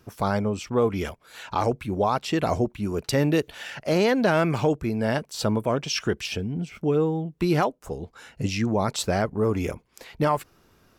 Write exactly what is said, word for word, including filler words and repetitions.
Finals Rodeo. I hope you watch it. I hope you attend it. And I'm hoping that some of our descriptions will be helpful as you watch that rodeo. Now, if